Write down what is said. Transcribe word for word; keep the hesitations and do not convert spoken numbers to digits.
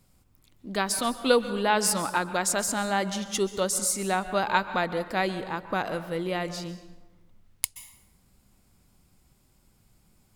Gasɔ kple ʋu la zɔ agbasasa la dzi tso tɔsisi la ƒe akpa ɖeka yi akpa evelia dzi.